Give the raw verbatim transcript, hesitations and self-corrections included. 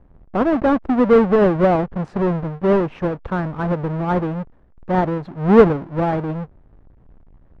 I don't got through the day very well, considering the very short time I have been riding, that is, really riding.